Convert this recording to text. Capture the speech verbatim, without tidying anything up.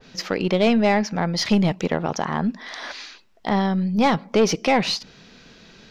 het voor iedereen werkt, maar misschien heb je er wat aan. Um, ja, deze kerst.